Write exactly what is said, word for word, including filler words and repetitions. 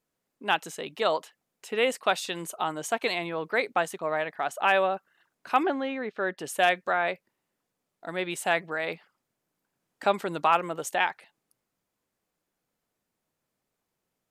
not to say guilt, today's questions on the second annual Great Bicycle Ride Across Iowa, commonly referred to SAGBRAI, or maybe SAGBRAI, come from the bottom of the stack.